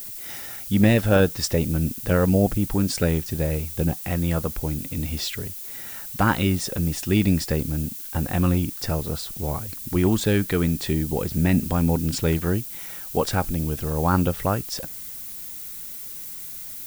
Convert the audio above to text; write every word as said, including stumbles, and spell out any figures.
You may have heard the statement, there are more people enslaved today than at any other point in history. That is a misleading statement, and Emily tells us why. We also go into what is meant by modern slavery, what's happening with Rwanda flights.